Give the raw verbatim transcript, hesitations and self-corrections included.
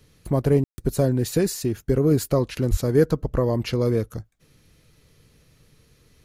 рассмотрения специальной сессии впервые стал член Совета по правам человека.